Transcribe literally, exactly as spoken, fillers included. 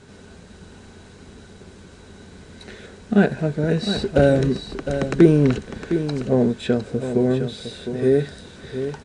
Right, hi guys, hi guys. Um, um, been, been on the Chelford forums here. here.